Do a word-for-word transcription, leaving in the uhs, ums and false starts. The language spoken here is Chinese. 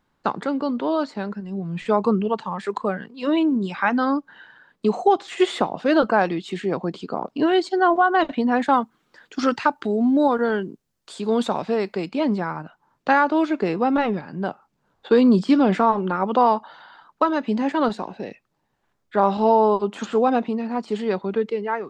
想挣更多的钱，肯定我们需要更多的唐氏客人，因为你还能，你获取小费的概率其实也会提高。因为现在外卖平台上，就是它不默认提供小费给店家的，大家都是给外卖员的，所以你基本上拿不到外卖平台上的小费。然后就是外卖平台它其实也会对店家有